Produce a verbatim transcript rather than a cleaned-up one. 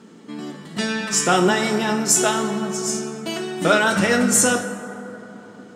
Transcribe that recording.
Stanna ingenstans för att hälsa